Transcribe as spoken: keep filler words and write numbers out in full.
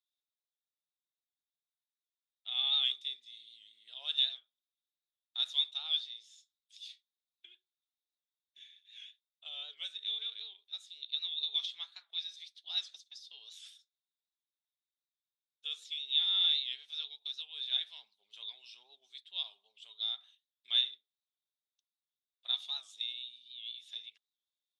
Ah, entendi. Olha, as vantagens. Ah, mas eu, eu, eu, assim, eu não, eu gosto de marcar coisas virtuais com as pessoas. Então, assim, ai, aí vai fazer alguma coisa hoje, ai, vamos, vamos jogar um jogo virtual, vamos jogar, mas pra fazer e, e sair de casa.